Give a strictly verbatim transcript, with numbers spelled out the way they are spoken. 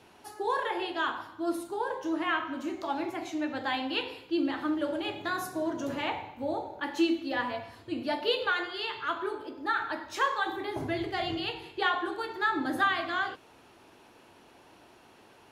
Score रहेगा वो score जो है आप मुझे कमेंट सेक्शन में बताएंगे कि हम लोगों ने इतना स्कोर जो है वो अचीव किया है। तो यकीन मानिए आप लोग इतना अच्छा कॉन्फिडेंस बिल्ड करेंगे कि आप लोग को इतना मजा आएगा।